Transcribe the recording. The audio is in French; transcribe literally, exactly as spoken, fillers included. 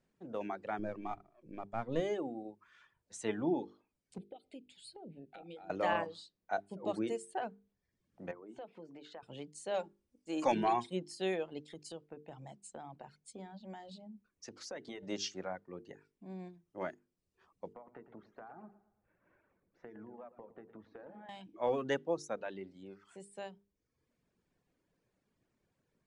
dont ma grand-mère m'a parlé, ou c'est lourd? Vous portez tout ça, vu comme héritage. Ah, vous portez oui. ça. Ben oui. Ça, il faut se décharger de ça. Comment? L'écriture, l'écriture peut permettre ça en partie, hein, j'imagine. C'est tout ça qui est déchirant, Claudia. Mm. Oui. On porte tout ça. C'est lourd à porter tout seul. Ouais. On dépose ça dans les livres. C'est ça.